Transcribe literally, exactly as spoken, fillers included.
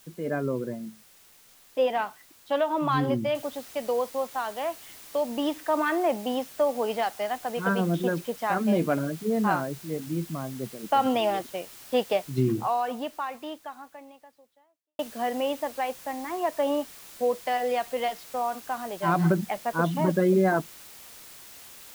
तो तेरह लोग रहेंगे। तेरह, चलो हम मान लेते हैं कुछ उसके दोस्त वोस्त आ गए तो बीस का मान ले, बीस तो हो ही जाते हैं ना कभी हाँ कभी मतलब खींच खिंचा कम के। नहीं पड़ना चाहिए ना, हाँ इसलिए बीस मान के चलते कम हैं। नहीं होना चाहिए, ठीक है। जी। और ये पार्टी कहाँ करने का सोचा है, घर में ही सरप्राइज करना है या कहीं होटल या फिर रेस्टोरेंट, कहाँ ले आप जाना है, बत, ऐसा आप कुछ है? बताइए आप